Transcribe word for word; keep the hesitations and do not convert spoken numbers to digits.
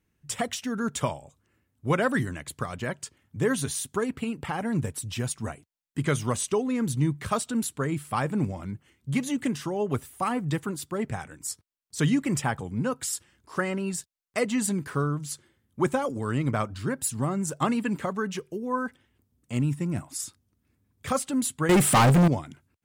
Textured or tall, whatever your next project, there's a spray paint pattern that's just right. Because Rust-Oleum's new Custom Spray five in one gives you control with five different spray patterns. So you can tackle nooks, crannies, edges, and curves without worrying about drips, runs, uneven coverage, or anything else. Custom Spray five in one.